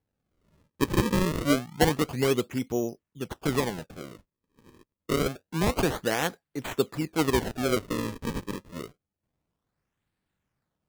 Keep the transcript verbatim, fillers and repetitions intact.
It's easy you want to get to know the people that's presenting it to you. And not just that, it's the people that are still